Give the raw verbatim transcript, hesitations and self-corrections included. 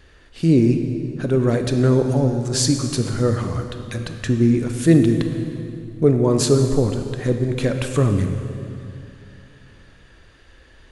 He had a right to know all the secrets of her heart, and to be offended when one so important had been kept from him.